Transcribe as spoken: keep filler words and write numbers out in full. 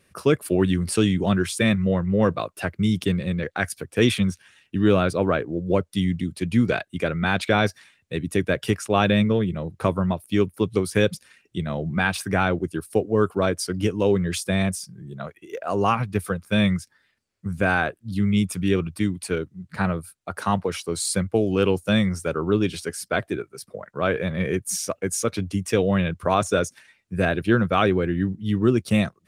click for you until you understand more and more about technique and, and expectations. You realize, all right, well, what do you do to do that? You got to match guys. Maybe take that kick slide angle, you know, cover them upfield, flip those hips, you know, match the guy with your footwork, right? So get low in your stance, you know, a lot of different things that you need to be able to do to kind of accomplish those simple little things that are really just expected at this point, right? And it's it's such a detail-oriented process that if you're an evaluator, you you really can't